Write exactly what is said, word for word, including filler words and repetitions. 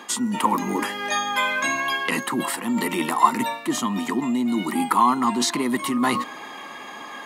Tårnmor. Jeg tok frem det lille arket som Jonny Norigarden hadde skrevet til meg.